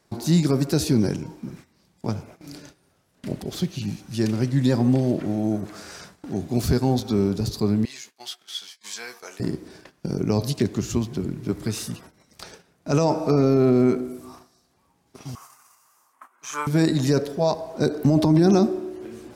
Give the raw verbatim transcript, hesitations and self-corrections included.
anti-gravitationnel. Voilà. Bon, pour ceux qui viennent régulièrement aux, aux conférences de, d'astronomie, je pense que ce sujet va les, euh, leur dit quelque chose de, de précis. Alors, euh, je vais, il y a trois... Euh, on m'entend bien là ?